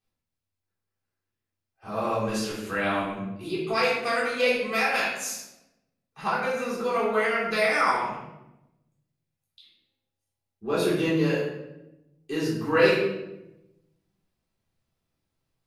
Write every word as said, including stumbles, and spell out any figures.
Oh, Mister Frown, you played thirty-eight minutes. Huggins is gonna wear him down. West Virginia is great